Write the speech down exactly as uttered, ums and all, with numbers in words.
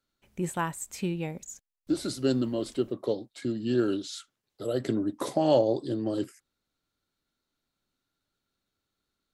these last two years? This has been the most difficult two years that I can recall in my